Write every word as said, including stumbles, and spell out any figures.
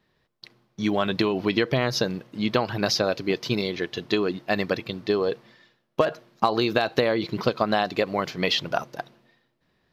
you want to do it with your parents, and you don't necessarily have to be a teenager to do it. Anybody can do it. But I'll leave that there. You can click on that to get more information about that.